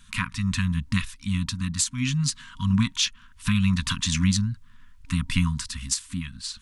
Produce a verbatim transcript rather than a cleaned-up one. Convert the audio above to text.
The captain turned a deaf ear to their dissuasions, on which, failing to touch his reason, they appealed to his fears.